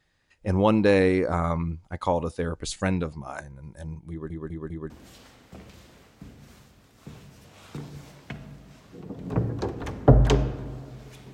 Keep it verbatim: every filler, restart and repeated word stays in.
And one day um, I called a therapist friend of mine, and, and we were, we were, we were, we were.